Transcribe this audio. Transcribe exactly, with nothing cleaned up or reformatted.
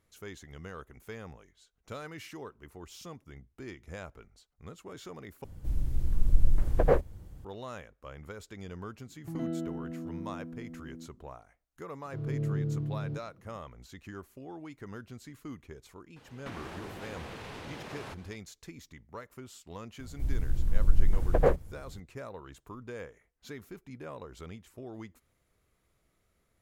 facing American families. Time is short before something big happens, and that's why so many are reliant by investing in emergency food storage from My Patriot Supply. Go to my patriot supply dot com and secure four-week emergency food kits for each member of your family. Each kit contains tasty breakfasts, lunches, and dinners, averaging over two thousand calories per day. Save fifty dollars on each four-week